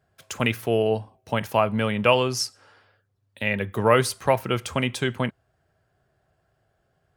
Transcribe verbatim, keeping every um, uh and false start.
twenty-four point five million dollars and a gross profit of twenty-two point